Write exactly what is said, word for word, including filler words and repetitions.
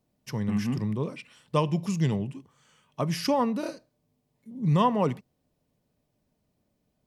oynamış Hı-hı. durumdalar. Daha dokuz gün oldu. Abi şu anda namağlup